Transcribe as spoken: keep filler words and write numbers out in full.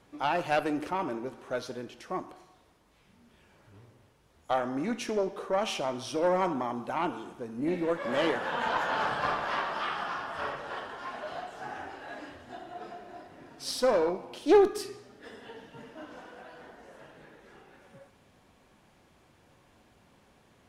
I have in common with President Trump. Our mutual crush on Zoran Mamdani, the New York mayor. So cute.